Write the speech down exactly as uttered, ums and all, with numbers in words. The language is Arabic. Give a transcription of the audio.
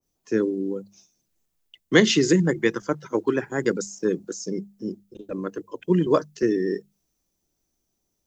و... ماشي، ذهنك بيتفتح وكل حاجة، بس بس م- م- لما تبقى طول الوقت